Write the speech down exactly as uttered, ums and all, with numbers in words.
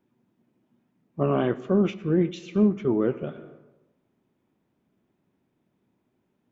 When I first reached through to it,